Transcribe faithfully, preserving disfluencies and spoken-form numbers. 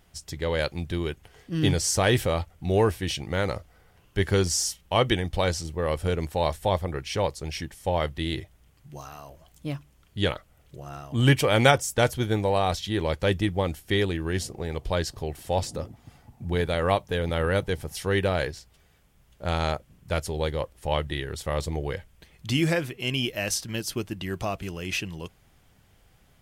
to go out and do it mm. in a safer, more efficient manner. Because I've been in places where I've heard them fire five hundred shots and shoot five deer. Wow. Yeah. You know. Wow. Literally, and that's that's within the last year. Like, they did one fairly recently in a place called Foster, where they were up there and they were out there for three days. Uh, that's all they got, five deer, as far as I'm aware. Do you have any estimates what the deer population look